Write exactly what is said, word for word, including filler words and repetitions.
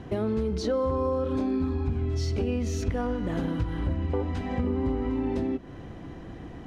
E ogni giorno si scaldava